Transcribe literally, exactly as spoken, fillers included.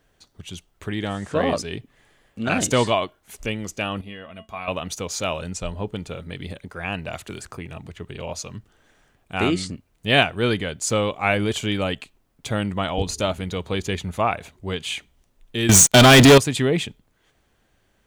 which is pretty darn crazy. Nice. I still got things down here on a pile that I'm still selling, so I'm hoping to maybe hit a grand after this cleanup, which will be awesome. Um, Decent. Yeah, really good. So I literally like turned my old stuff into a PlayStation five, which is an ideal situation.